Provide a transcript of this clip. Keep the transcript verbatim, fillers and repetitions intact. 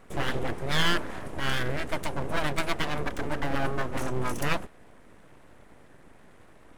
selanjutnya. Nah ini titik kumpul, nanti kita akan bertemu dengan lembaga-lembaga